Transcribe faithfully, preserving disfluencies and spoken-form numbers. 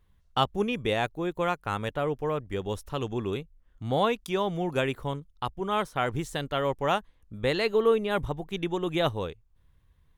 আপুনি বেয়াকৈ কৰা কাম এটাৰ ওপৰত ব্যৱস্থা ল'বলৈ মই কিয় মোৰ গাড়ীখন আপোনাৰ ছাৰ্ভিছ চেণ্টাৰৰ পৰা বেলেগলৈ নিয়াৰ ভাবুকি দিবলগীয়া হয়?